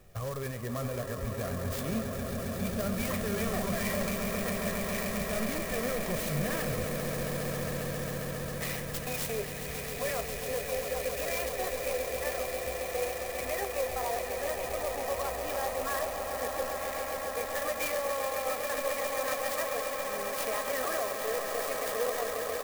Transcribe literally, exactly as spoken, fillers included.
Las órdenes que manda la capitana, ¿sí? Y también te veo cocinar. Y también te veo cocinar. Sí, sí. Bueno, lo que, lo que tiene esto es que, claro, eh, primero que para las personas que somos un poco activas, además, estar metido tan muy en una casa, pues se hace duro. Yo, yo sé que seguro que